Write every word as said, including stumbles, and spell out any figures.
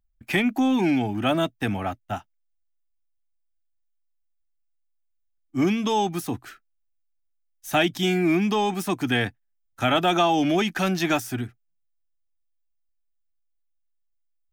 健康運を占ってもらった。運動不足。最近運動不足で体が重い感じがする。